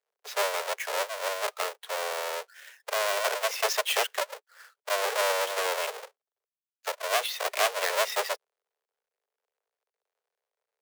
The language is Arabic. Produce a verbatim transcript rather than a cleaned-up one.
صار شغل وقت وهذه سياسة شركة وأنا طب ليش يعني سياسة